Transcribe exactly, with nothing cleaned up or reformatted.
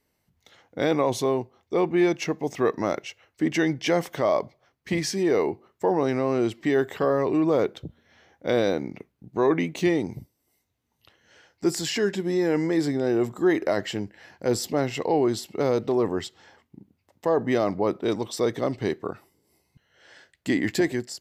And also, there'll be a triple threat match featuring Jeff Cobb, P C O, formerly known as Pierre-Carl Ouellet, and Brody King. This is sure to be an amazing night of great action, as Smash always uh, delivers, far beyond what it looks like on paper. Get your tickets